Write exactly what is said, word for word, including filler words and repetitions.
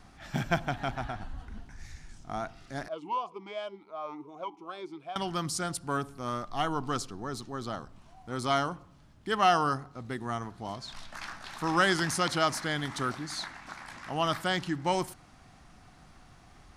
uh, as well as the man uh, who helped raise and handle them since birth, uh, Ira Brister. Where's, where's Ira? There's Ira. Give Ira a big round of applause for raising such outstanding turkeys. I want to thank you both